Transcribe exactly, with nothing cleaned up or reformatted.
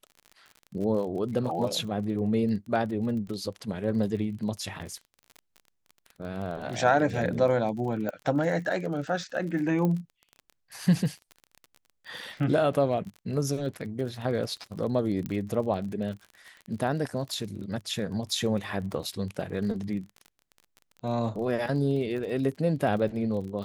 و وقدامك هو ماتش بعد يومين بعد يومين بالضبط مع ريال مدريد، ماتش حاسم. مش عارف فيعني هيقدروا يلعبوه ولا لا. طب ما هي يتأجل، ما ينفعش تأجل ده يوم. لا طبعا الناس دي ما بتأجلش حاجة يا اسطى، ده هما بي- بيضربوا على الدماغ. انت عندك ماتش الماتش ماتش يوم الأحد اصلا بتاع ريال مدريد، اه ويعني ال- الاتنين تعبانين والله.